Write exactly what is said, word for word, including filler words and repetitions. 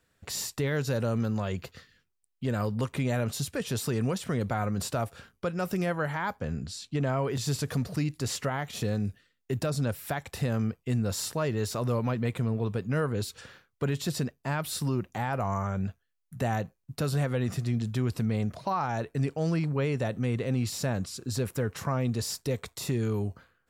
stares at him and like, you know, looking at him suspiciously and whispering about him and stuff, but nothing ever happens. You know, it's just a complete distraction. It doesn't affect him in the slightest, although it might make him a little bit nervous, but it's just an absolute add-on that doesn't have anything to do with the main plot. And the only way that made any sense is if they're trying to stick to